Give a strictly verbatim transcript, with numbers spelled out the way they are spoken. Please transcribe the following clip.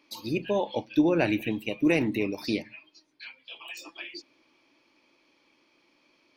Su equipo obtuvo la licenciatura en teología.